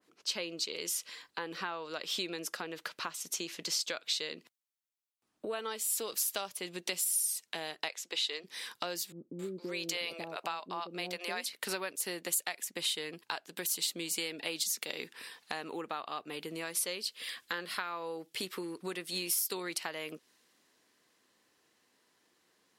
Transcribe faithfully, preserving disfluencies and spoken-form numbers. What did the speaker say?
changes and how like humans' kind of capacity for destruction. When I sort of started with this uh, exhibition, I was reading about art made in the eye, because I went to this exhibition at the British Museum ages ago, um, all about art made in the Ice Age, and how people would have used storytelling.